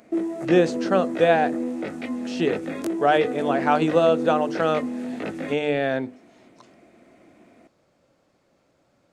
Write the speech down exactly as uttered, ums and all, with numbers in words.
this Trump that shit, right? And like how he loves Donald Trump and